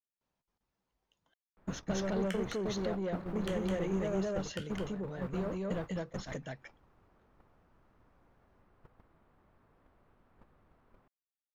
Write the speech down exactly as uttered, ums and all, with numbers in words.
Euskal Herriko historia hurbilari begira selektiboa dio erakusketak.